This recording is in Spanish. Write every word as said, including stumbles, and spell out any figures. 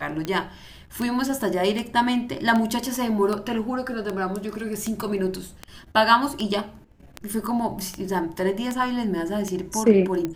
Carlos ya. Fuimos hasta allá directamente. La muchacha se demoró, te lo juro que nos demoramos, yo creo que cinco minutos. Pagamos y ya. Y fue como, o sea, tres días hábiles me vas a decir por, sí. por internet.